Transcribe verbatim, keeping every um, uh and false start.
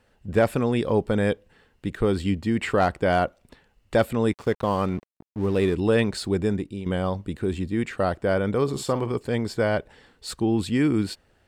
definitely open it because you do track that. Definitely click on related links within the email because you do track that. And those are some of the things that schools use